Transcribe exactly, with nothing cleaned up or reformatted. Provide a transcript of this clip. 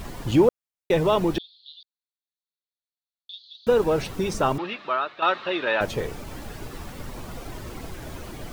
You કહેવા મુજબ પંદર વર્ષથી સામૂહિક બળાત્કાર થઈ રહ્યા છે.